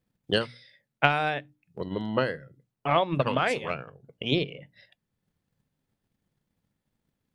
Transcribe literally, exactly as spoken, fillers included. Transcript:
Yeah. Uh, when the man I'm the man. Around. Yeah.